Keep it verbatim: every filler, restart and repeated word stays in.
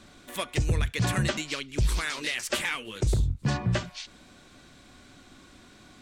Fucking more like eternity on you clown ass cowards.